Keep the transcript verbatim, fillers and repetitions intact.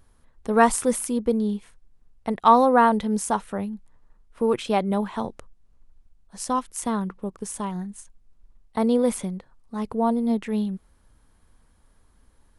the restless sea beneath, and all around him suffering, for which he had no help. A soft sound broke the silence, and he listened like one in a dream.